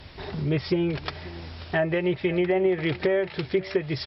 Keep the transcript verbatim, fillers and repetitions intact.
missing, and then if you need any repair to fix the display